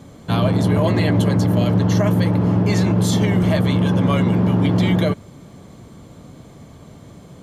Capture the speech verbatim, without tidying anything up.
Now is we're on the M twenty-five. The traffic isn't too heavy at the moment, but we do go